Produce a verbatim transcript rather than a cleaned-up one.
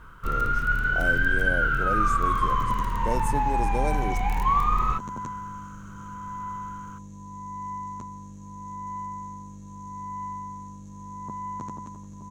а не говоришь свой текст. Когда ты с людьми разговариваешь,